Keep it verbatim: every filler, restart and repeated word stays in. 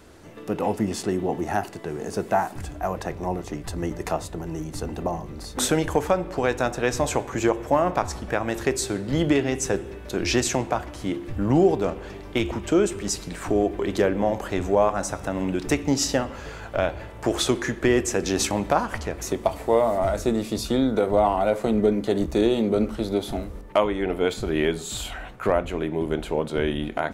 But obviously what we have to do is adapt our technology to meet the customer needs and demands. Ce microphone pourrait être intéressant sur plusieurs points parce qu'il permettrait de se libérer de cette gestion de parc qui est lourde et coûteuse, puisqu'il faut également prévoir un certain nombre de techniciens euh, pour s'occuper de cette gestion de parc. C'est parfois assez difficile d'avoir à la fois une bonne qualité et une bonne prise de son. Our university is gradually moving towards a